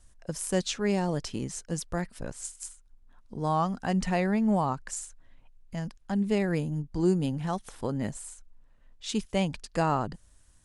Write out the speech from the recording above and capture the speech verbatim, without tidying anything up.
of such realities as breakfasts, long untiring walks, and unvarying blooming healthfulness. She thanked God